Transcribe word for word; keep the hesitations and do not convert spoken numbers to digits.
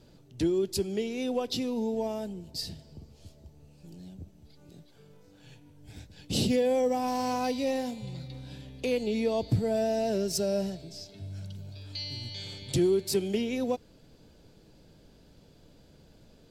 Do to me what you want. Here I am in your presence. Do to me what